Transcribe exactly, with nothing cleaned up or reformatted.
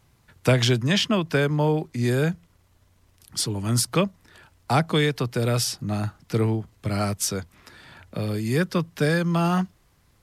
Takže dnešnou témou je Slovensko. Ako je to teraz na trhu práce? Je to téma,